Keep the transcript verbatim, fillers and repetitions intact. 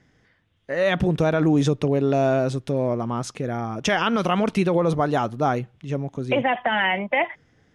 E appunto era lui sotto quel sotto la maschera. Cioè hanno tramortito quello sbagliato, dai, diciamo così. Esattamente.